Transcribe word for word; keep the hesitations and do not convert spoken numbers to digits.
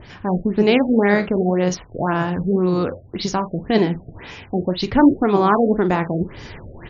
Uh, she's a Native American artist uh, who, she's also Finnish, and so she comes from a lot of different backgrounds.